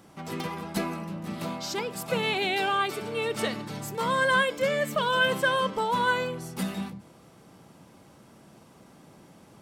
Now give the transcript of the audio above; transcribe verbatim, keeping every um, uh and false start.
Shakespeare, Isaac Newton, small ideas for little boys.